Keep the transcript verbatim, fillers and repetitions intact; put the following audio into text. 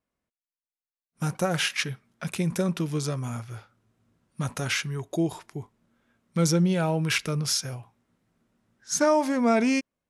Mataste a quem tanto vos amava. Mataste meu corpo, mas a minha alma está no céu. Salve Maria!